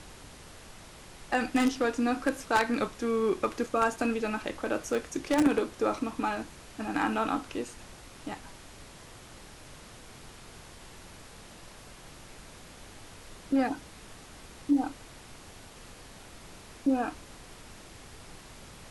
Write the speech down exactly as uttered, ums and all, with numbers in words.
Ähm, nein, ich wollte noch kurz fragen, ob du, ob du vorhast, dann wieder nach Ecuador zurückzukehren oder ob du auch nochmal an einen anderen Ort gehst. Ja. Ja, ja, ja.